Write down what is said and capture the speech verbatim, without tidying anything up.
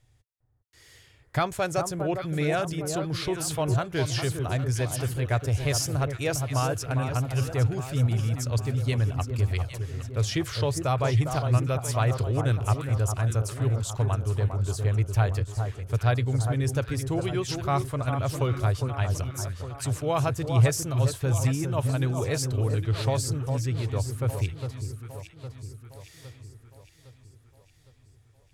Kampfeinsatz im Roten Meer. Die zum Schutz von Handelsschiffen eingesetzte Fregatte Hessen hat erstmals einen Angriff der Houthi-Miliz aus dem Jemen abgewehrt. Das Schiff schoss dabei hintereinander zwei Drohnen ab, wie das Einsatzführungskommando der Bundeswehr mitteilte. Verteidigungsminister Pistorius sprach von einem erfolgreichen Einsatz. Zuvor hatte die Hessen aus Versehen auf eine U S-Drohne geschossen, diese jedoch verfehlt.